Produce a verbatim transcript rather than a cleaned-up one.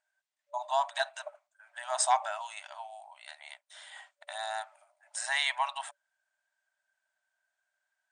الموضوع بجد بيبقى صعب قوي، او يعني آه، زي برضو